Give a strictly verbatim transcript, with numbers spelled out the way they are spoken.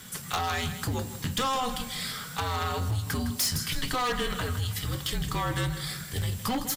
I go out with the dog, uh, we go to kindergarten, I leave him at kindergarten, then I go to